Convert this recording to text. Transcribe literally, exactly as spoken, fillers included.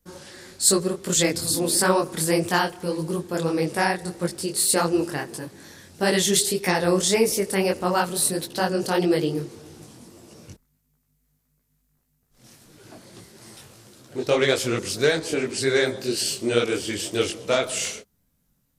sobre o projeto de resolução apresentado pelo Grupo Parlamentar do Partido Social Democrata. Para justificar a urgência, tem a palavra o senhor Deputado António Marinho. Muito obrigado, senhora Presidente. senhora Presidente, senhoras e senhores deputados,